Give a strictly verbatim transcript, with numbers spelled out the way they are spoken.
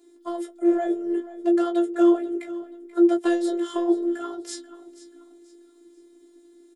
of Roan, the god of going, and the thousand home gods.